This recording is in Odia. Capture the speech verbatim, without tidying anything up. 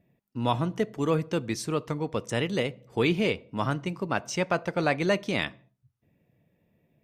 ମହନ୍ତେ ପୁରୋହିତ ବିଶୁରଥଙ୍କୁ ପଚାରିଲେ, "ହୋଇ ହେ, ମହାନ୍ତିଙ୍କୁ ମାଛିଆ ପାତକ ଲାଗିଲା କିଆଁ?"